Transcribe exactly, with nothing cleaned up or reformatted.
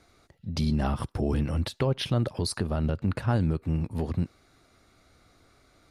Die nach Polen und Deutschland ausgewanderten Kahlmücken wurden